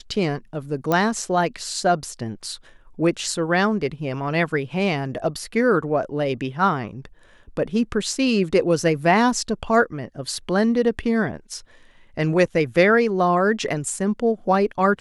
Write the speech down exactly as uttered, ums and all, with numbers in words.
tint of the glass-like substance which surrounded him on every hand obscured what lay behind, but he perceived it was a vast apartment of splendid appearance, and with a very large and simple white arch